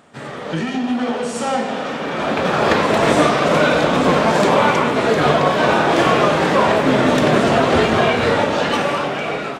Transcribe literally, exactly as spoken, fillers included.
Ligne numéro cinq.